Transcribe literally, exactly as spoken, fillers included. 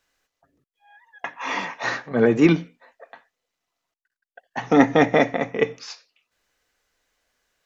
مناديل.